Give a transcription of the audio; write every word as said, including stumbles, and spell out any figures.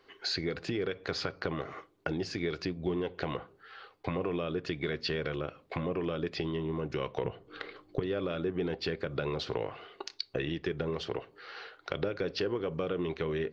sigarti yɛrɛ kasa kama ani sigarti gonya kama kuma dɔ la ale tɛ gɛrɛ cɛ yɛrɛ la kuma dɔ la ale tɛ ɲɛ ɲuman jɔ a kɔrɔ ko yala ale bɛna cɛ ka danga sɔrɔ wa ayi tɛ danga sɔrɔ ka da ka cɛ bɛ ka baara min kɛ o ye